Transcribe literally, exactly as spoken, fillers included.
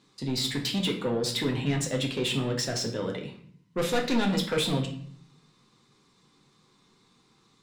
strategic goals to enhance educational accessibility. Reflecting on his personal